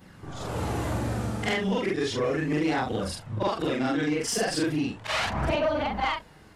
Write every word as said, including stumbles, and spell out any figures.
And look at this road in Minneapolis, buckling under the excessive heat. Take a look at that.